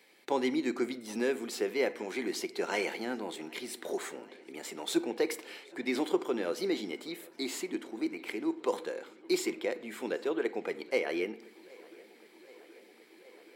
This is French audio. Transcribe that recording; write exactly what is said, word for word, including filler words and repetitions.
pandémie de covid dix-neuf, vous le savez, a plongé le secteur aérien dans une crise profonde. Eh bien, c'est dans ce contexte que des entrepreneurs imaginatifs essaient de trouver des créneaux porteurs. Et c'est le cas du fondateur de la compagnie aérienne